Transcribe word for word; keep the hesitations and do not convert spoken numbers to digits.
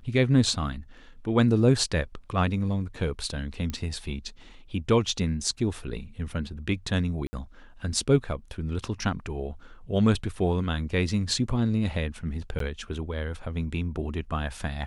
He gave no sign, but when the low step gliding along the curbstone came to his feet, he dodged in skilfully in front of the big turning wheel and spoke up through the little trap-door almost before the man gazing supinely ahead from his perch was aware of having been boarded by a fare.